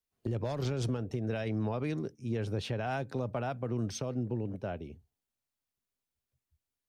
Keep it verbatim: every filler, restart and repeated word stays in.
Llavors es mantindrà immòbil i es deixarà aclaparar per un son voluntari.